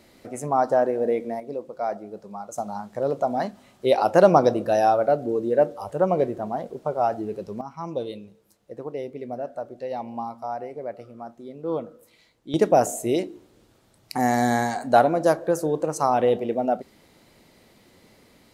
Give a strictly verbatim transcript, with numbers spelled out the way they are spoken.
කිසිම ආචාර්යවරයෙක් නැහැ කියලා උපකාජීවකතුමාට සඳහන් කරලා තමයි ඒ අතරමඟදී ගයාවටත් බෝධියටත් අතරමඟදී තමයි උපකාජීවකතුමා හම්බ වෙන්නේ. එතකොට ඒ පිළිබඳත් අපිට යම් ආකාරයක වැටහීමක් තියෙන්න ඕන. ඊට පස්සේ ධර්මචක්‍ර සූත්‍ර සාරය පිළිබඳ අපි